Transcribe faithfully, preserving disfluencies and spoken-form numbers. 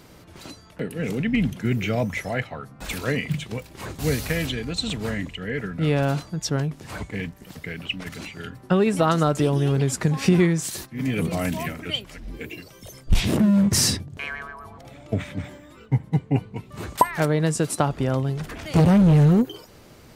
Wait, wait, what do you mean good job, try hard? It's ranked. What? Wait, K J, this is ranked, right? Or no? Yeah, it's ranked. Okay, okay, just making sure. At least I'm not the only one who's confused. You need a bind, Dion, just so I can get you. Thanks. Arena said stop yelling. Did I yell?